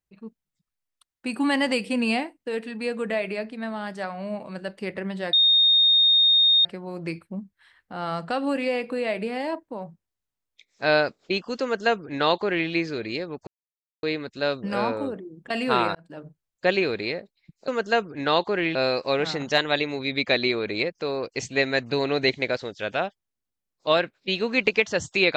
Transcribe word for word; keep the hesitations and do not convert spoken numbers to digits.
पीकू पीकू मैंने देखी नहीं है, तो it will be a good idea कि मैं वहां जाऊं, मतलब थिएटर में जाके वो देखूं। अ, कब हो रही है, कोई आइडिया है आपको? अ, पीकू तो मतलब नौ को रिलीज हो रही है वो। कोई मतलब नौ को हो रही है, कल ही आ, हो रही है हाँ, मतलब? कल ही हो रही है। तो मतलब नौ को रिलीज, और वो हाँ। शिनचान वाली मूवी भी कल ही हो रही है, तो इसलिए मैं दोनों देखने का सोच रहा था। और पीकू की टिकट सस्ती है